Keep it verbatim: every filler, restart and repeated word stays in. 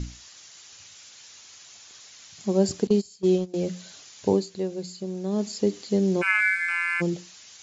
воскресенье после восемнадцати ноль ноль